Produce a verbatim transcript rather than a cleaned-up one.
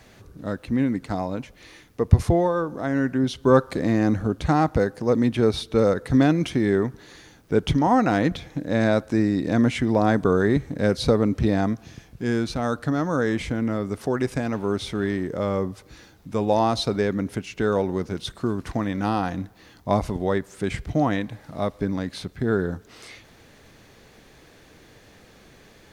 uh, community college. But before I introduce Brooke and her topic, let me just uh, commend to you that tomorrow night at the M S U Library at seven p.m. is our commemoration of the fortieth anniversary of the loss of the Edmund Fitzgerald with its crew of twenty-nine off of Whitefish Point up in Lake Superior.